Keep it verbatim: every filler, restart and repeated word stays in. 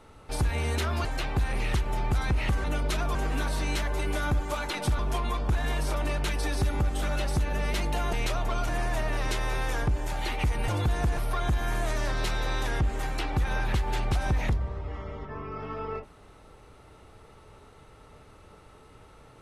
Saying I'm with the pack, I had a pebble, now she acting out of pocket. Drop on my pants, on their bitches in my trailer, said they ain't got me up on it. And they mad at friend, yeah, ay.